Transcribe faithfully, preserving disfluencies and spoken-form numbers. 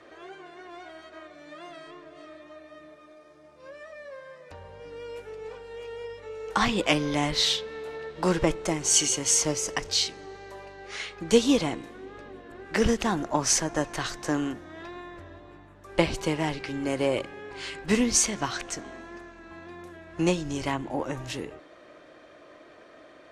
Ay eller, gurbetten size söz açım. Deyirəm, qılıdan olsa da taxtım, bəhtəvər günlərə bürünsə vaxtım. Neynirəm o ömrü,